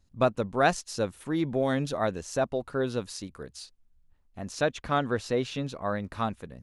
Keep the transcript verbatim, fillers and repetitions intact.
But the breasts of freeborns are the sepulchres of secrets, and such conversations are in confidence.